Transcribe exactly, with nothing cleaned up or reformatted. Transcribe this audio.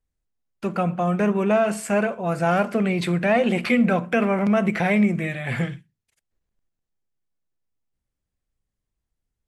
तो कंपाउंडर बोला, सर औजार तो नहीं छूटा है लेकिन डॉक्टर वर्मा दिखाई नहीं दे रहे हैं।